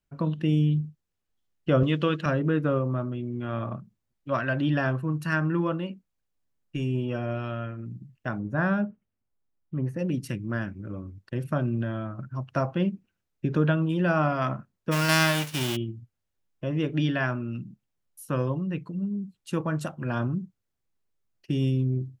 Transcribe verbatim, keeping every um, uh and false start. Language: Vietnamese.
công ty kiểu như tôi thấy bây giờ mà mình ờ, gọi là đi làm full time luôn ấy thì ờ, cảm giác mình sẽ bị chểnh mảng ở cái phần ờ, học tập ấy. Thì tôi đang nghĩ là tương lai thì cái việc đi làm sớm thì cũng chưa quan trọng lắm, thì